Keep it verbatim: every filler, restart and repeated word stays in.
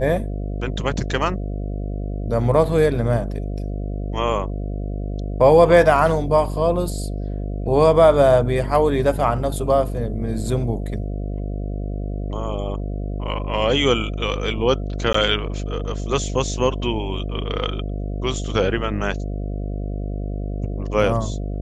ايه؟ بنته ماتت كمان. ده مراته هي اللي ماتت. اه. فهو بعد عنهم بقى خالص. وهو بقى, بقى بيحاول يدافع عن نفسه بقى في من الذنب وكده. اه. آه آه، ايوه ال- الواد ك... في لاست باس برضو، آه، جوزته تقريبا مات من اه. الفيروس.